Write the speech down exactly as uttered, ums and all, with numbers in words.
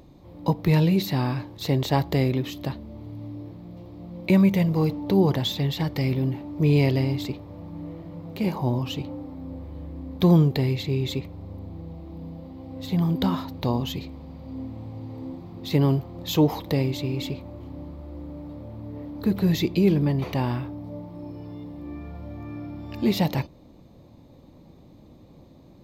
Oppia lisää sen säteilystä ja miten voit tuoda sen säteilyn mieleesi, kehoosi, tunteisiisi, sinun tahtoosi, sinun suhteisiisi, kykysi ilmentää, lisätä